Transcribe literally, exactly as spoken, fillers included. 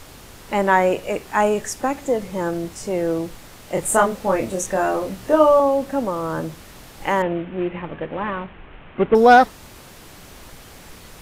And I, I expected him to, at some point, just go, "Oh, come on," and we'd have a good laugh. But the laugh